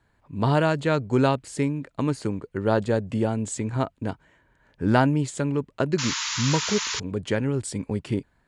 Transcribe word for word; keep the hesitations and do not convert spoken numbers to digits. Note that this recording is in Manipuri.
ꯃꯍꯥꯔꯥꯖꯥ ꯒꯨꯂꯥꯕ ꯁꯤꯡꯍ ꯑꯃꯁꯨꯡ ꯔꯥꯖꯥ ꯙ꯭ꯌꯥꯟ ꯁꯤꯡꯍꯅ ꯂꯥꯟꯃꯤ ꯁꯪꯂꯨꯞ ꯑꯗꯨꯒꯤ ꯃꯀꯣꯛ ꯊꯣꯡꯕ ꯖꯦꯅꯔꯦꯜꯁꯤꯡ ꯑꯣꯏꯈꯤ꯫